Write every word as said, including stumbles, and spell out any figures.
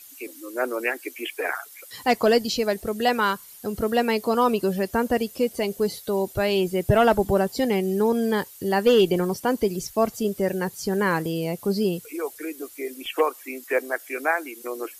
che non hanno neanche più speranza. Ecco, lei diceva il problema è un problema economico, c'è tanta ricchezza in questo paese, però la popolazione non la vede nonostante gli sforzi internazionali, è così? Io credo che gli sforzi internazionali,